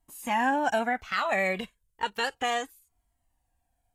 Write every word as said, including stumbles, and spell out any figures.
so overpowered about this.